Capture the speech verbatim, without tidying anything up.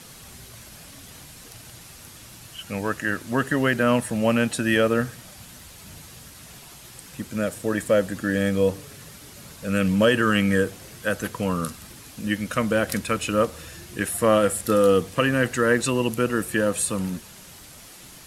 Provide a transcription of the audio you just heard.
Just going to work your work your way down from one end to the other, keeping that forty-five degree angle, and then mitering it at the corner. You can come back and touch it up. If, uh, if the putty knife drags a little bit, or if you have some